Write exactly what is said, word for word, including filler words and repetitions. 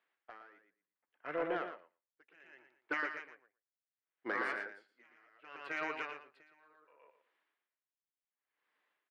I, I don't know. The king, Derrick Henry. Makes sense. John Taylor, Jonathan Taylor.